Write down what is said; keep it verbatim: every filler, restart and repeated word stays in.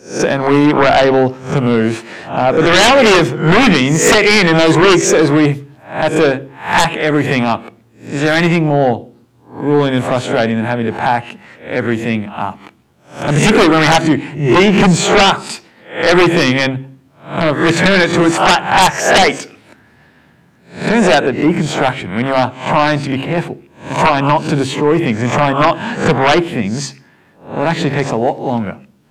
and we were able to move. Uh, but the reality of moving set in in those weeks as we had to pack everything up. Is there anything more grueling and frustrating than having to pack everything up? And particularly when we have to deconstruct everything and uh, return it to its flat pack state. It turns out that deconstruction, when you are trying to be careful and trying not to destroy things and trying not to break things, well, it actually takes a lot longer